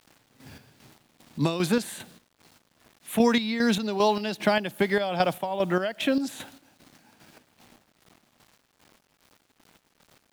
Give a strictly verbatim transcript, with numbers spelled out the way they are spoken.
Moses, forty years in the wilderness trying to figure out how to follow directions.